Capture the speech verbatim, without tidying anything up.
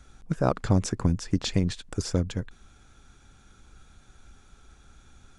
Without consequence, he changed the subject.